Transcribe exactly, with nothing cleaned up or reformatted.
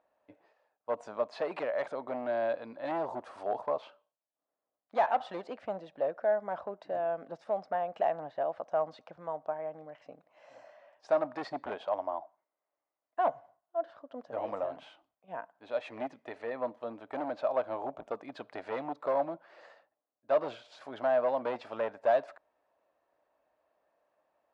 Wat, wat zeker echt ook een, een, een heel goed vervolg was. Ja, absoluut. Ik vind het dus leuker. Maar goed, uh, dat vond mijn kleinere zelf. Althans, ik heb hem al een paar jaar niet meer gezien. Staan op Disney Plus allemaal. Oh, oh dat is goed om te de weten. De Home Alones. Ja. Dus als je hem niet op tv... Want, want we kunnen met z'n allen gaan roepen dat iets op tv moet komen. Dat is volgens mij wel een beetje verleden tijd.